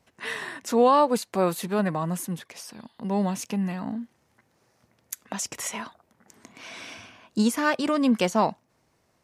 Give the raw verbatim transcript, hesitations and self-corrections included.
좋아하고 싶어요. 주변에 많았으면 좋겠어요. 너무 맛있겠네요. 맛있게 드세요. 이사일오님께서